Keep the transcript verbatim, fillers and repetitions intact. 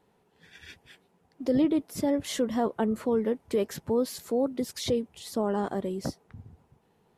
The lid itself should have unfolded to expose four disc-shaped solar arrays.